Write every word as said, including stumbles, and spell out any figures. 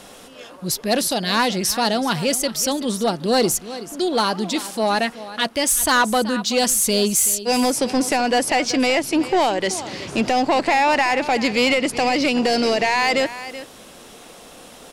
Os personagens farão a recepção dos doadores do lado de fora até sábado, dia seis. O almoço funciona das sete e meia às cinco horas. Então, qualquer horário pode vir, eles estão agendando o horário.